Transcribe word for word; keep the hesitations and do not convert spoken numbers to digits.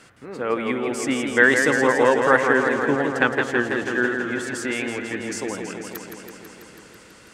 So you will see very similar oil pressures and coolant temperatures that you're used to seeing with these cylinders.